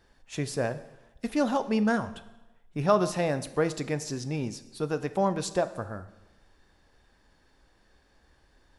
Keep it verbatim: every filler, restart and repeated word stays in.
she said, "if you'll help me mount." He held his hands braced against his knees so that they formed a step for her.